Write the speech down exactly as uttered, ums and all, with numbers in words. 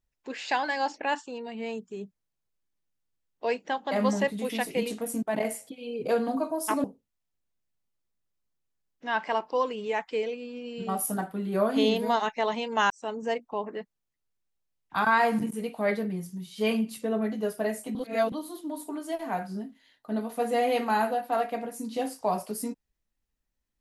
puxar o negócio pra cima, gente. Ou então quando É você muito puxa difícil. E, aquele, tipo assim, parece que eu nunca a- consigo. não, aquela polia, aquele Nossa, Napoli é rema, horrível. aquela remassa, misericórdia. Ai, misericórdia mesmo. Gente, pelo amor de Deus, parece que é todos os músculos errados, né? Quando eu vou fazer a remada, fala que é pra sentir as costas. Eu sinto